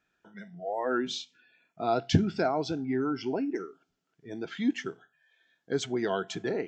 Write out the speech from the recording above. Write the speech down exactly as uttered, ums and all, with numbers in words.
memoirs uh, two thousand years later in the future as we are today.